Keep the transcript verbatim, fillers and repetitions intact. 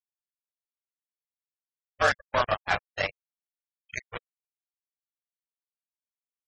First of all, I would say